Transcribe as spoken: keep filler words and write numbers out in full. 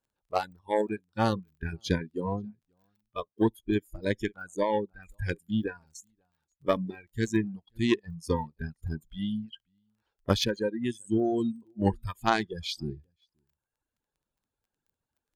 و انهار غم در جریان و قطب فلک قضا در تدبیر است و مرکز نقطه امضا در تدبیر و شجره ظلم مرتفع گشته